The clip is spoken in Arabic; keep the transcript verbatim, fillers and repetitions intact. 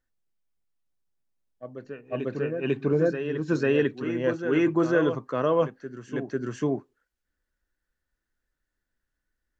حبة حبة الكترونيات جزء الكترونيات زي جزء زي الكترونيات، الكترونيات، وايه الجزء اللي في وايه الجزء اللي في الكهرباء اللي الكهرباء اللي بتدرسوه؟ بتدرسوه